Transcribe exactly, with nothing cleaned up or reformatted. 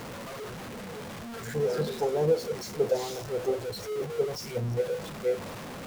Sus poblados explotaban los recursos agrícolas y ganaderos del